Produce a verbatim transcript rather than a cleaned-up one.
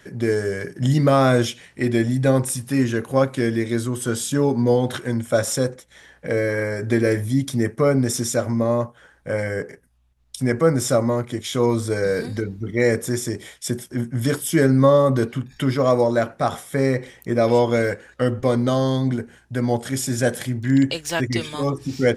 de l'image et de l'identité. Je crois que les réseaux sociaux montrent une facette euh, de la vie qui n'est pas nécessairement euh, qui n'est pas nécessairement quelque chose euh, Mhm. de vrai. Tu sais, c'est, c'est virtuellement de tout- toujours avoir l'air parfait et d'avoir euh, un bon angle, de montrer ses attributs. C'est quelque Exactement. chose qui peut